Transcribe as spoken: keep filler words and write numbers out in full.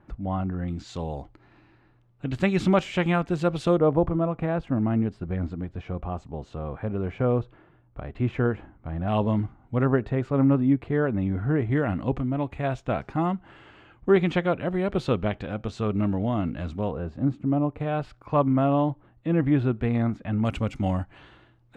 The Wandering Soul. I'd like to thank you so much for checking out this episode of Open Metal Cast and remind you it's the bands that make the show possible. So head to their shows, buy a t-shirt, buy an album, whatever it takes. Let them know that you care, and then you heard it here on open metal cast dot com, where you can check out every episode back to episode number one, as well as instrumental casts, club metal, interviews with bands, and much, much more.